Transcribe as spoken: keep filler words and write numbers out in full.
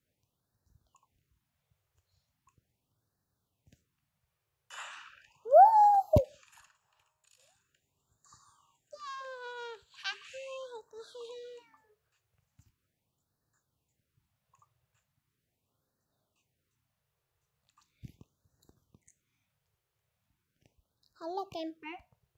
Halo camper,